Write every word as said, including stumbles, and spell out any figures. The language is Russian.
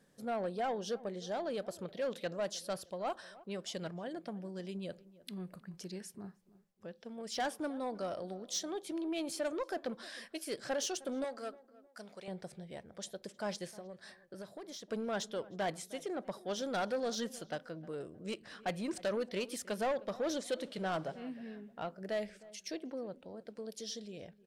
Знала, я уже полежала, я посмотрела, я два часа спала, мне вообще нормально там было или нет. Ой, как интересно. Поэтому сейчас намного лучше, но тем не менее все равно к этому, видите, хорошо, что много конкурентов, наверное, потому что ты в каждый салон заходишь и понимаешь, что да, действительно, похоже, надо ложиться, так как бы один, второй, третий сказал, похоже, все-таки надо. Угу. А когда их чуть-чуть было, то это было тяжелее.